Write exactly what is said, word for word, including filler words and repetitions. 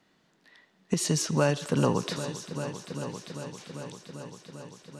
This is the word of the Lord.